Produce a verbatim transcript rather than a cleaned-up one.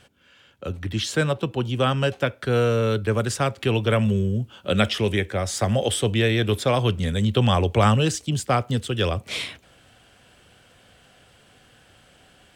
Když se na to podíváme, tak devadesát kilogramů na člověka samo o sobě je docela hodně. Není to málo. Plánuje s tím stát něco dělat?